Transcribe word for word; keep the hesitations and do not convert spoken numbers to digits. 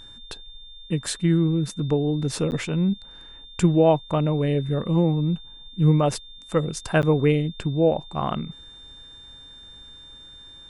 excuse the bold assertion, to walk on a way of your own, you must first have a way to walk on.